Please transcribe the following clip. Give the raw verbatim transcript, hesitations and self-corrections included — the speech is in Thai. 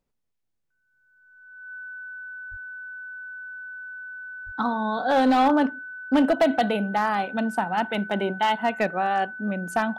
อ๋อเออเนาะมันมันก็เป็นประเด็นได้มันสามารถเป็นประเด็นได้ถ้าเกิดว่ามันสร้าง